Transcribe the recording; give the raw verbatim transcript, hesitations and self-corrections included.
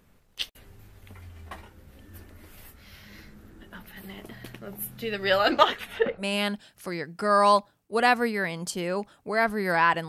Open it. Let's do the real unboxing. Man, for your girl, whatever you're into, wherever you're at in